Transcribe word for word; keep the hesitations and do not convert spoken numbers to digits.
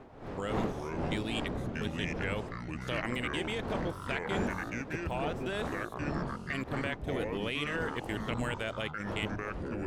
bro, elite with the joke. So I'm gonna give you a couple seconds to pause this and come back to it later if you're somewhere that like you can't